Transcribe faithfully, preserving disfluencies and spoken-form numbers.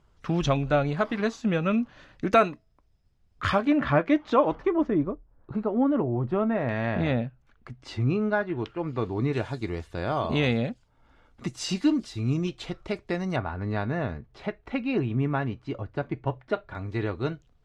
두 정당이 합의를 했으면은 일단 가긴 가겠죠. 어떻게 보세요 이거? 그러니까 오늘 오전에 예. 그 증인 가지고 좀 더 논의를 하기로 했어요. 예. 근데 지금 증인이 채택되느냐 마느냐는 채택의 의미만 있지 어차피 법적 강제력은